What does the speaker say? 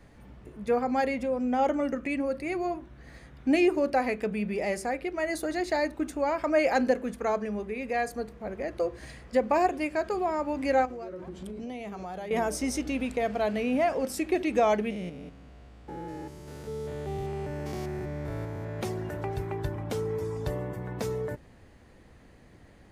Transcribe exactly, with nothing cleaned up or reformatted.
जो हमारी जो नॉर्मल रूटीन होती है वो नहीं होता है कभी भी ऐसा कि मैंने सोचा शायद कुछ हुआ, हमें अंदर कुछ प्रॉब्लम हो गई, गैस में फट गए। तो जब बाहर देखा तो वहाँ वो गिरा हुआ था। नहीं, हमारा यहाँ सीसीटीवी कैमरा नहीं है और सिक्योरिटी गार्ड भी नहीं है।